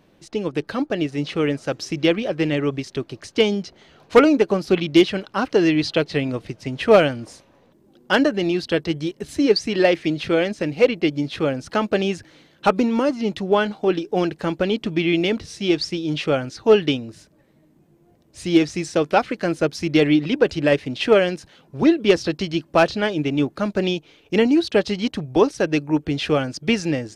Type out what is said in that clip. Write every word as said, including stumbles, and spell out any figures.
listing of the company's insurance subsidiary at the Nairobi Stock Exchange following the consolidation after the restructuring of its insurance. Under the new strategy, C F C Life Insurance and Heritage Insurance companies have been merged into one wholly owned company to be renamed C F C Insurance Holdings. C F C's South African subsidiary Liberty Life Insurance will be a strategic partner in the new company in a new strategy to bolster the group insurance business.